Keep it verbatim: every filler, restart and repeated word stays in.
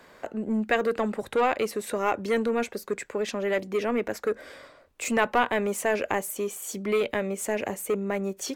une perte de temps pour toi et ce sera bien dommage parce que tu pourrais changer la vie des gens, mais parce que tu n'as pas un message assez ciblé, un message assez magnétique.